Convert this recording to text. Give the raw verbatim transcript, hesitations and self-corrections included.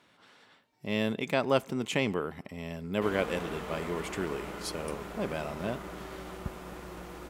And it got left in the chamber and never got edited by yours truly. So, my bad on that.